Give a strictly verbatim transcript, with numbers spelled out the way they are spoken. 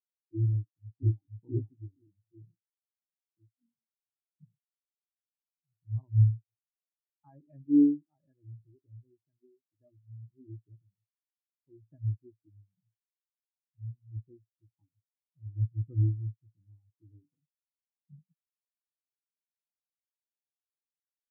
别人对包括自己的一些，然后呢 ，I N U I N 的人手短路相对比较容易会有些抽象的事情，然后你会思考，嗯，人生的意义是什么之类的。